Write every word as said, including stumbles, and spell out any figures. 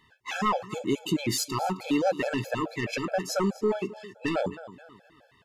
How? Can you stop? Can you let the N F L catch up at some point? No.